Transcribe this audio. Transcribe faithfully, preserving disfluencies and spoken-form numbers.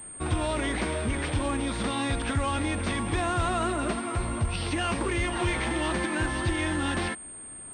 Которых никто не знает, кроме тебя. Я привыкну отрасти на